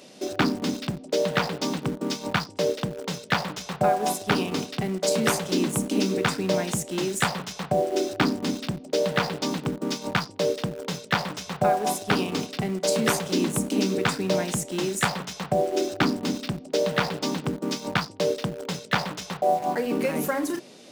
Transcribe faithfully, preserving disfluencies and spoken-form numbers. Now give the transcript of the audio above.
I was skiing and two skis came between my skis. I was skiing and two skis came between my skis. Are you good friends with